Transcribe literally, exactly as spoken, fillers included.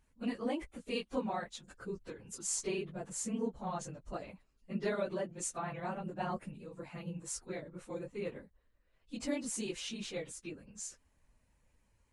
When at length the fateful march of the Coulterns was stayed by the single pause in the play, and Darrow led Miss Viner out on the balcony overhanging the square before the theatre, he turned to see if she shared his feelings.